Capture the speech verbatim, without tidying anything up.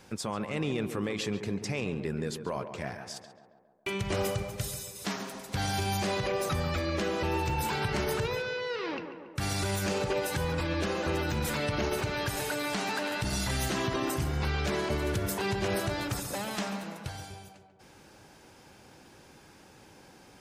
on any information contained in this broadcast.